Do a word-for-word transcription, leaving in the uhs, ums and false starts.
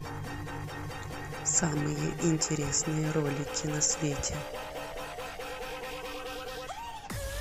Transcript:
самые интересные ролики на свете